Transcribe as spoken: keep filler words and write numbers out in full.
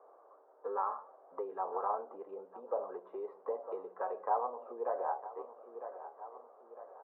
Là dei lavoranti riempivano le ceste e le caricavano sui ragazzi.